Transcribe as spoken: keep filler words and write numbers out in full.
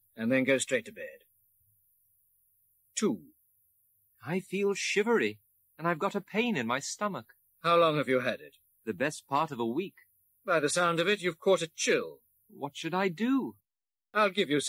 and then go straight to bed. Two. I feel shivery, and I've got a pain in my stomach. How long have you had it? The best part of a week. By the sound of it, you've caught a chill. What should I do? I'll give you